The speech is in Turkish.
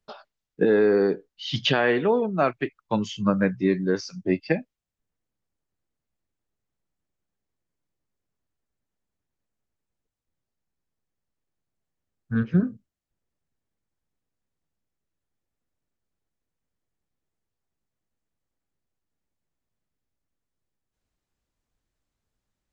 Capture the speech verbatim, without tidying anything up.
Ee, hikayeli oyunlar peki konusunda ne diyebilirsin peki? Hı hı.